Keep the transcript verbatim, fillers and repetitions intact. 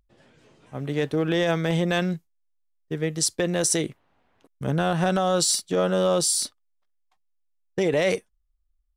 Om de kan duellere med hinanden. Det er virkelig spændende at se. Men han har også joinet os. Det er i dag.